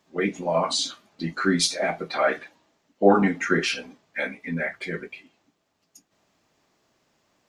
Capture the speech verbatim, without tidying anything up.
weight loss, decreased appetite, poor nutrition, and inactivity.